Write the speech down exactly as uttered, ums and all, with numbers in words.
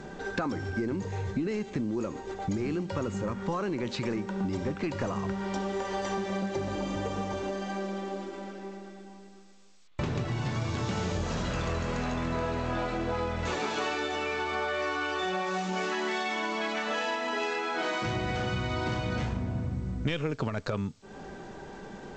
தமிழ் எனும் இணையத்தின் மூலம் மேலும் பல சிறப்பான நிகழ்ச்சிகளை நீங்கள் கேட்கலாம். நேயர்களுக்கு வணக்கம்.